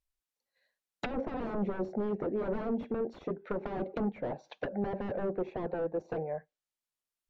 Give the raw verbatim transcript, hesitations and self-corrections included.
Both arrangers knew that the arrangements should provide interest but never overshadow the singer.